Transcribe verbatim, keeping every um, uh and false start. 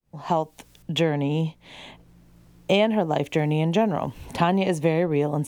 health journey and her life journey in general. Tanya is very real and